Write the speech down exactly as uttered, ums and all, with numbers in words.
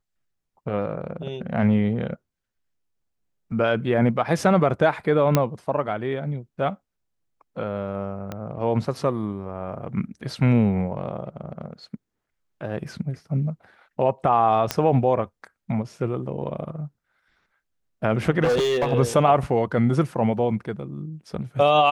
ف- مم. يعني ب- يعني بحس انا برتاح كده وانا بتفرج عليه يعني وبتاع. آه، هو مسلسل آه، اسمه آه، اسمه آه، اسمه إيه؟ استنى. هو بتاع صبا مبارك، الممثل اللي هو آه، مش فاكر ده اسمه صح، بس ايه؟ انا عارفه هو كان نزل في رمضان كده السنة اللي اه، فاتت.